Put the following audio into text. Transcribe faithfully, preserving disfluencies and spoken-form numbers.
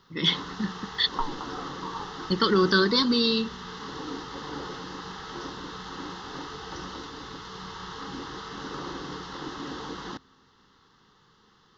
Okay. Thì cậu đố tớ tiếp đi.